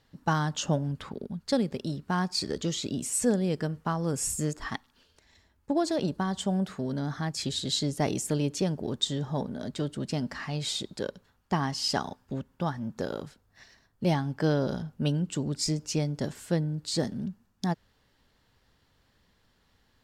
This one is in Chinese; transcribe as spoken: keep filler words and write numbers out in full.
巴冲突，这里的以巴指的就是以色列跟巴勒斯坦。不过这个以巴冲突呢，它其实是在以色列建国之后呢，就逐渐开始的大小不断的两个民族之间的纷争。那